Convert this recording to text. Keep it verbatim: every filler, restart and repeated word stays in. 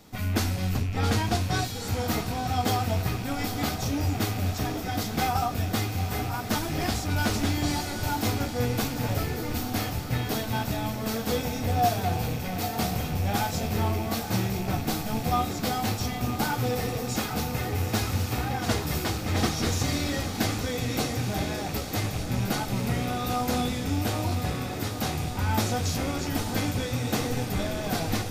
I choose you.